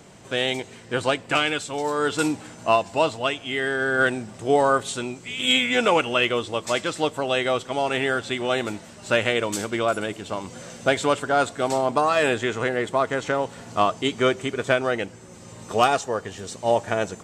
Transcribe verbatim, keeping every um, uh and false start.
thing. There's like dinosaurs and uh, Buzz Lightyear and dwarfs, and you know what Legos look like. Just look for Legos. Come on in here and see William and say hey to him. He'll be glad to make you something. Thanks so much for guys. Come on by, and as usual here on Nate's podcast channel, uh, eat good, keep it a ten ring, and glasswork is just all kinds of